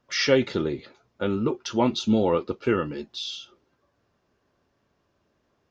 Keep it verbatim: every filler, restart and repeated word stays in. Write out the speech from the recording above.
shakily, and looked once more at the pyramids.